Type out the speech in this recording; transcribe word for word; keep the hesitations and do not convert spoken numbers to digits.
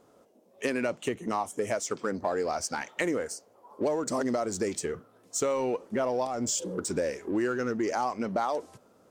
ended up kicking off the Hester Prynne party last night. Anyways, what we're talking about is day two. So got a lot in store today. We are going to be out and about